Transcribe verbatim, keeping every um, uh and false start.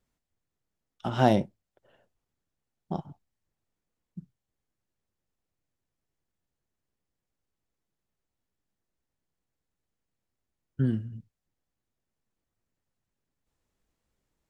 あ、はい。あ、うん。